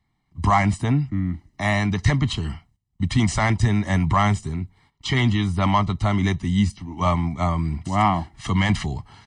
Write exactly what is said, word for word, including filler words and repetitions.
Bryanston, mm. and the temperature between Sandton and Bryanston changes the amount of time you let the yeast um, um, wow. ferment for.